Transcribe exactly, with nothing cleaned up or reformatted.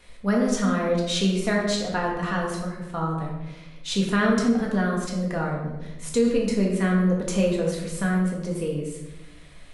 When attired, she searched about the house for her father. She found him at last in the garden, stooping to examine the potatoes for signs of disease.